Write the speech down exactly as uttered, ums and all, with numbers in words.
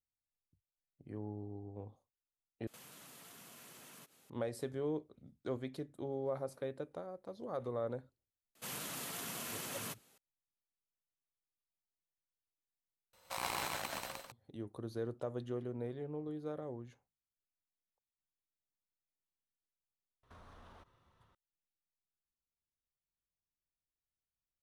E o... Mas você viu, eu vi que o Arrascaeta tá, tá zoado lá, né? E o Cruzeiro tava de olho nele e no Luiz Araújo.